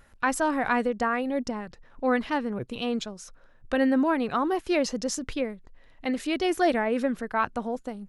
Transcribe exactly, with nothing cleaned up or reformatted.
I saw her either dying or dead, or in heaven with the angels. But in the morning all my fears had disappeared, and a few days later I even forgot the whole thing.